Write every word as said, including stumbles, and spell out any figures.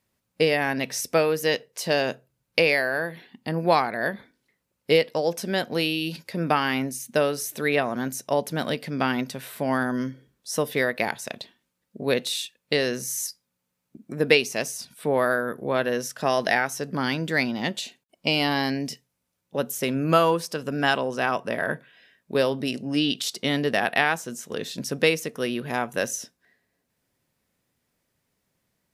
and expose it to air and water, it ultimately combines, those three elements ultimately combine to form sulfuric acid, which is the basis for what is called acid mine drainage. And let's say most of the metals out there will be leached into that acid solution. So basically you have this